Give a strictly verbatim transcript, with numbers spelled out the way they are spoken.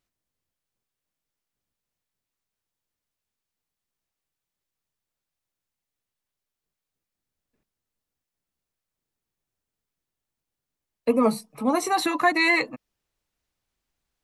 え、でも、友達の紹介で